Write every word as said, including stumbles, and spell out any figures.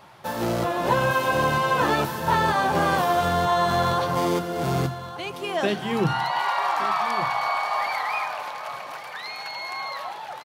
Thank you. Thank you.